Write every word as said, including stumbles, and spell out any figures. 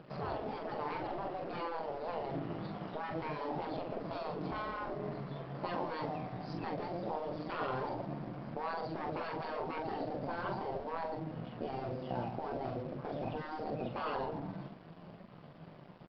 One is for the Christian house at the bottom.